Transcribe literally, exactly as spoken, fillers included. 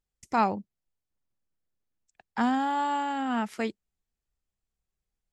Qual? Ah, foi.